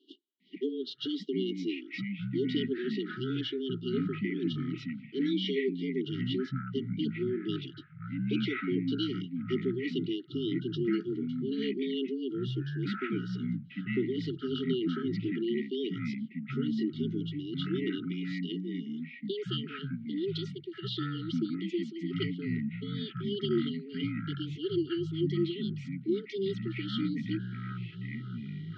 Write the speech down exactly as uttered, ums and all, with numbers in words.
Watch just the way it seems. You tell Progressive how much you want to pay for car insurance, and they'll show you coverage options that fit your budget. Get your quote today at Progressive dot com to join the over twenty-eight million drivers who trust Progressive. Progressive Casualty Insurance Company and Affiliates. Price and coverage match limited by state law. I'm Sandra, and I'm just the professional your small business was looking for. But you didn't hire me because you didn't use LinkedIn Jobs. LinkedIn has professionals who...